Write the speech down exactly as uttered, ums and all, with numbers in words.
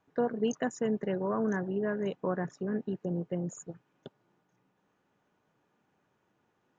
Rita se entregó a una vida de oración y penitencia.